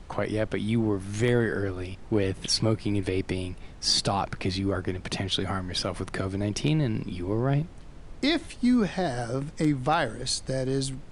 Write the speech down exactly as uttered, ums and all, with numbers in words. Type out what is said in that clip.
quite yet, but you were very early with smoking and vaping. Stop, because you are going to potentially harm yourself with COVID nineteen, and you were right. If you have a virus that is